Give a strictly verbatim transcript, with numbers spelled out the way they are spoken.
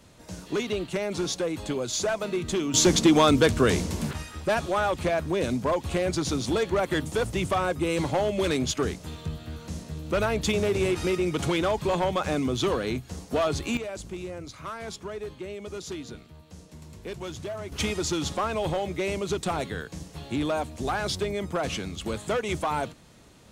leading Kansas State to a seventy-two sixty-one victory. That Wildcat win broke Kansas's league record fifty-five game home winning streak. The nineteen eighty-eight meeting between Oklahoma and Missouri was E S P N's highest rated game of the season. It was Derek Chivas' final home game as a Tiger. He left lasting impressions with thirty-five